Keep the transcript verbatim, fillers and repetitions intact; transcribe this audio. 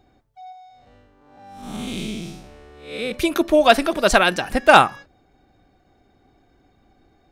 핑크포가 생각보다 잘 앉아. 됐다.